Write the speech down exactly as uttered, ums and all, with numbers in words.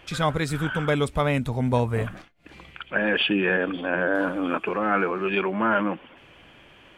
Ci siamo presi tutto un bello spavento con Bove. Eh sì, è, è naturale, voglio dire, umano.